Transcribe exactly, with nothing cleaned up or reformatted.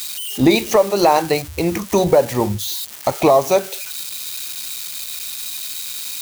Lead from the landing into two bedrooms, a closet,